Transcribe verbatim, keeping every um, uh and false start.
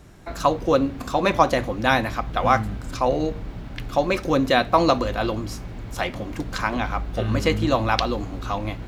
เขาควรเขาไม่พอใจผมได้นะครับแต่ว่าเขาเขาไม่ควรจะต้องระเบิดอารมณ์ใส่ผมทุกครั้งอะครับผมไม่ใช่ที่รองรับอารมณ์ของเขาไง